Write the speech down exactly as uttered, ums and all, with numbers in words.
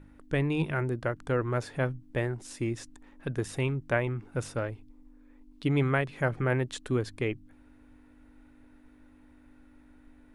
Penny and the doctor must have been seized at the same time as I. Jimmy might have managed to escape.